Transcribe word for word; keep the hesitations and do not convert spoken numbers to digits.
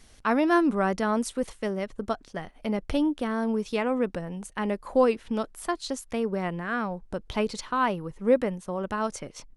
I remember I danced with Philip the butler in a pink gown with yellow ribbons and a coif not such as they wear now, but plaited high with ribbons all about it.